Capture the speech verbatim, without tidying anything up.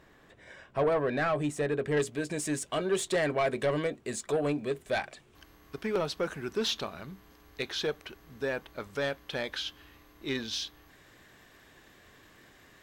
However, now he said it appears businesses understand why the government is going with V A T. The people I've spoken to this time accept that a V A T tax is